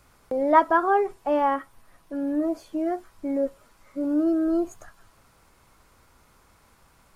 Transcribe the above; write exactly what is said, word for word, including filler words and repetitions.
La parole est à Monsieur le ministre.